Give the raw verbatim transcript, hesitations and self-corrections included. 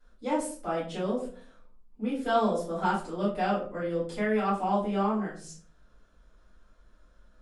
Yes, by Jove, we fellows will have to look out, or you'll carry off all the honors.